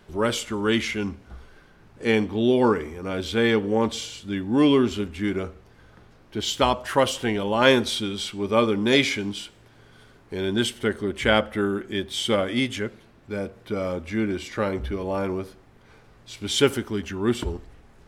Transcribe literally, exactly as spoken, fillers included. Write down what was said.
restoration and glory. And Isaiah wants the rulers of Judah to stop trusting alliances with other nations. And in this particular chapter, it's uh, Egypt that uh, Judah is trying to align with, specifically Jerusalem.